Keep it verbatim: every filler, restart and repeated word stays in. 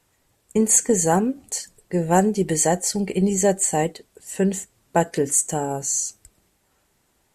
Insgesamt gewann die Besatzung in dieser Zeit fünf Battle Stars.